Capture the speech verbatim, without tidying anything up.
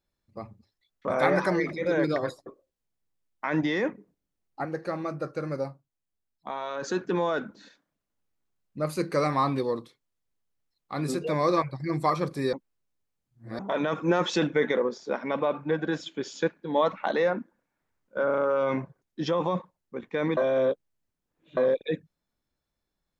صح. انت فهي عندك كم حاجة مادة كده الترم ده كانت. اصلا؟ عندي ايه؟ عندك كم مادة الترم ده؟ آه ست مواد. نفس الكلام عندي برضه. عندي ست بالظبط. مواد همتحنهم في عشر ايام. نف- نفس الفكرة، بس احنا بقى بندرس في الست مواد حاليا. آه جافا بالكامل،